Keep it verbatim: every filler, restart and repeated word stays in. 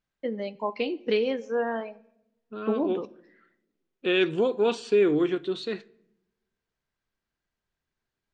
né, em qualquer empresa, em Ah, tudo. o- é, vo- você hoje, eu tenho certeza